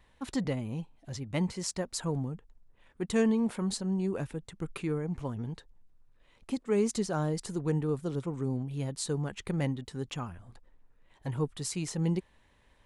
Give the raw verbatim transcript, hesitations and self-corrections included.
After day, as he bent his steps homeward, returning from some new effort to procure employment, Kit raised his eyes to the window of the little room he had so much commended to the child, and hoped to see some indication